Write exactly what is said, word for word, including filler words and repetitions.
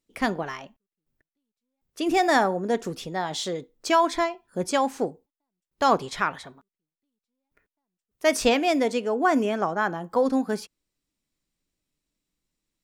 看过来。今天呢，我们的主题呢是交差和交付到底差了什么？在前面的这个万年老大难沟通和